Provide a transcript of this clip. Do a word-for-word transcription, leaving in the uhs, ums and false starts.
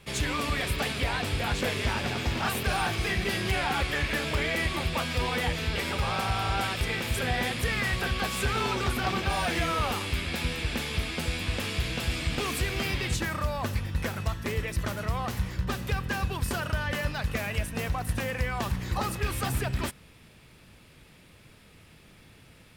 Чуя стоять даже рядом. Оставь ты меня, перемыку в покое. Не хватит следить отовсюду за мною. Был зимний вечерок, горбатый весь продрог. Пока вдову в сарае наконец не подстерег. Он сбил соседку